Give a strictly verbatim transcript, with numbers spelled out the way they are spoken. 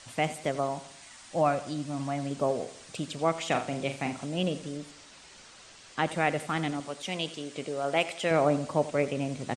festival, or even when we go teach workshop in different communities, I try to find an opportunity to do a lecture or incorporate it into the